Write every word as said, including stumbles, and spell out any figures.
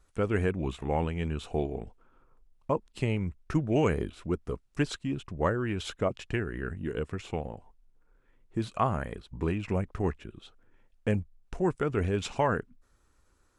Featherhead was lolling in his hole. Up came two boys with the friskiest, wiriest Scotch terrier you ever saw. His eyes blazed like torches, and poor Featherhead's heart